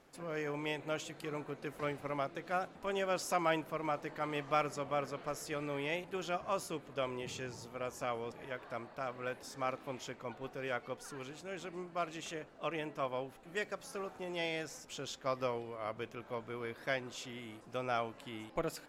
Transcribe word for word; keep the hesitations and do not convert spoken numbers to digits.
swoje umiejętności w kierunku tyfloinformatyka, ponieważ sama informatyka mnie bardzo, bardzo pasjonuje i dużo osób do mnie się zwracało, jak tam tablet, smartfon czy komputer, jak obsłużyć, no i żebym bardziej się orientował. Wiek absolutnie nie jest przeszkodą, aby tylko były chęci do nauki. Po raz